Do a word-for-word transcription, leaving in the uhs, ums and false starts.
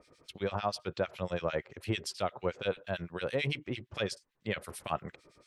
his wheelhouse, but definitely like if he had stuck with it and really, he, he plays, you know, for fun,